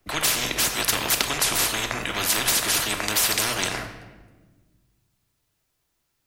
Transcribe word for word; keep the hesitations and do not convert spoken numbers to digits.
Guthrie spielt oft unzufrieden über selbstgeschriebene Szenarien.